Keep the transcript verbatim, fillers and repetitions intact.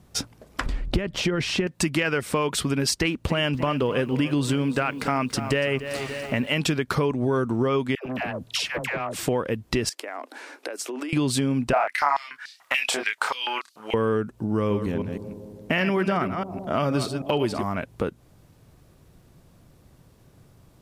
Get your shit together, folks, with an estate plan bundle at LegalZoom dot com today and enter the code word Rogan at checkout for a discount. That's LegalZoom dot com. Enter the code word Rogan. And we're done. Oh, this is always on it, but